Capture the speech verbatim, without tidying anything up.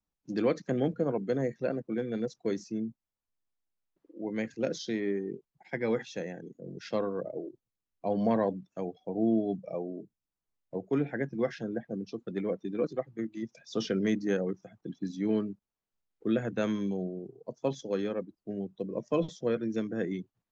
دلوقتي كان ممكن ربنا يخلقنا كلنا ناس كويسين، وما يخلقش حاجة وحشة يعني، أو شر، أو أو مرض، أو حروب، أو أو كل الحاجات الوحشة اللي إحنا بنشوفها دلوقتي. دلوقتي الواحد بيجي يفتح السوشيال ميديا أو يفتح التلفزيون، كلها دم وأطفال صغيرة بتموت. طب الأطفال الصغيرة دي ذنبها إيه؟